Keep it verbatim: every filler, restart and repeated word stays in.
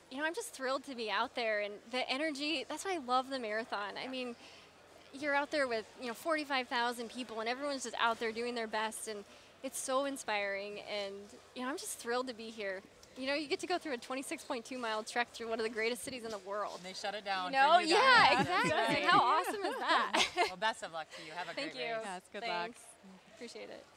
You know, I'm just thrilled to be out there, and the energy, that's why I love the marathon. I mean, you're out there with, you know, forty-five thousand people, and everyone's just out there doing their best, and it's so inspiring, and, you know, I'm just thrilled to be here. You know, you get to go through a twenty-six point two mile trek through one of the greatest cities in the world. And they shut it down. You know, for you yeah, guys. Exactly. Right. How awesome is that? Well, best of luck to you. Have a Thank great you. race. Yes, good Thanks. luck. Appreciate it.